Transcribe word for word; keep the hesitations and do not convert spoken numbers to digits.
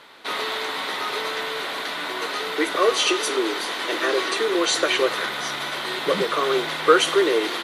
We've polished Sheet's moves and added two more special attacks, what we're calling Burst Grenade